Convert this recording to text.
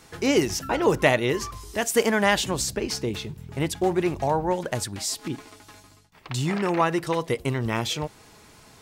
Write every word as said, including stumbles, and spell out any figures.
Is. I know what that is. That's the International Space Station, and it's orbiting our world as we speak. Do you know why they call it the International?